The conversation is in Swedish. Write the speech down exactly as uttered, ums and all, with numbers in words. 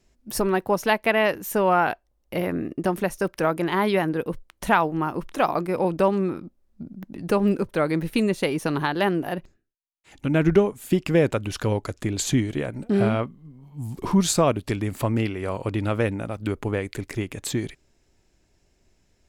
som narkosläkare så eh, de flesta uppdragen är ju ändå upp, traumauppdrag och de, de uppdragen befinner sig i sådana här länder. När du då fick veta att du ska åka till Syrien, mm. eh, hur sa du till din familj och dina vänner att du är på väg till kriget Syrien?